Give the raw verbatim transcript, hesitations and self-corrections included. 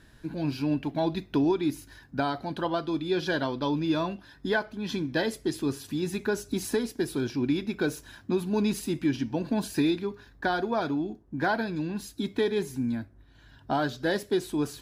em conjunto com auditores da Controladoria Geral da União e atingem dez pessoas físicas e seis pessoas jurídicas nos municípios de Bom Conselho, Caruaru, Garanhuns e Terezinha. As dez pessoas